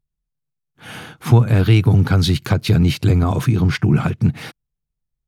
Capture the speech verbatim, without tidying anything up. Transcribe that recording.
Vor Erregung kann sich Katja nicht länger auf ihrem Stuhl halten.